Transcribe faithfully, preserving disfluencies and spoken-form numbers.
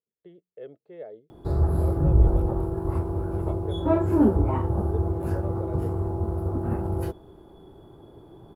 ଟିଏମ୍କେଆଇ ବିମାନ